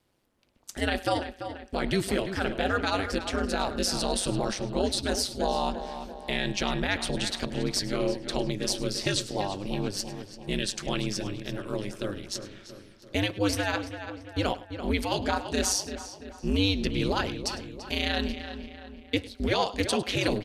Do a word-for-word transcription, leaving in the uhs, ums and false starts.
And I felt, well, I do feel kind of better about it, because it turns out this is also Marshall Goldsmith's flaw, and John Maxwell just a couple of weeks ago told me this was his flaw when he was in his twenties and, and early thirties. And it was that, you know, we've all got this need to be liked, and it's, we all, it's okay to